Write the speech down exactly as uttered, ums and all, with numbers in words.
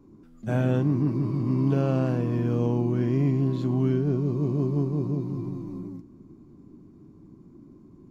And I always will.